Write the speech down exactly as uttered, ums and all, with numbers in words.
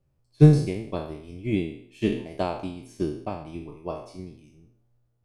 村前馆的营运是台大第一次办理委外经营。